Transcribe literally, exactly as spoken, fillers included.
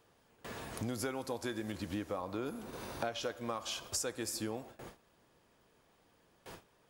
Nous allons tenter de les multiplier par deux. À chaque marche, sa question.